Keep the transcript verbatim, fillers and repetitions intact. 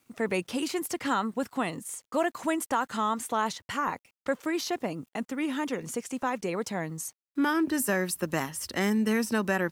for vacations to come with Quince. Go to quince.com slash pack for free shipping and three sixty-five day returns. Mom deserves the best, and there's no better